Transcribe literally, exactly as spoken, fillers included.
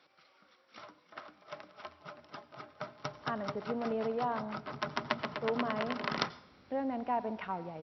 อ่านหนังสือพิมพ์วันนี้หรือยังรู้ไหมเรื่องนั้นกลายเป็นข่าวใหญ่